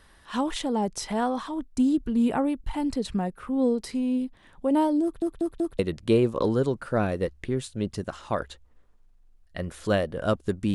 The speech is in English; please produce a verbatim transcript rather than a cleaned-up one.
How shall I tell how deeply I repented my cruelty, when I looked, looked, looked, looked. It gave a little cry that pierced me to the heart, and fled up the beach.